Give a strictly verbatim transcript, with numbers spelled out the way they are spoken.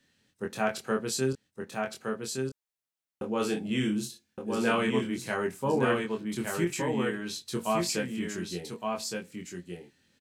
for tax purposes, for tax purposes, that wasn't used, that was now able to be carried forward, now able to be to future years to offset future gain, to offset future gain.